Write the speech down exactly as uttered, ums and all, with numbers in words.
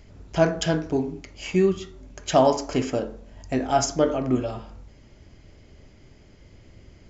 Tan Chan Boon Hugh Charles Clifford and Azman Abdullah